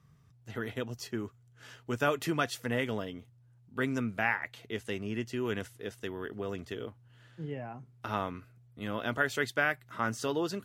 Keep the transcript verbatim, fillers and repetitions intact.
they were able to, without too much finagling, bring them back if they needed to and if, if they were willing to. Yeah. Um, you know, Empire Strikes Back, Han Solo was in,